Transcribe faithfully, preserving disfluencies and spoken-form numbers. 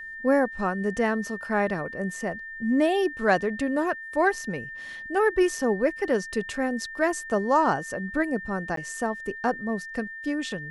Whereupon the damsel cried out and said, Nay, brother, do not force me, nor be so wicked as to transgress the laws and bring upon thyself the utmost confusion.